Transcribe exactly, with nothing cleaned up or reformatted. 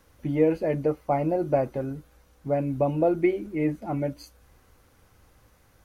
appears at the final battle when Bumblebee is amidst.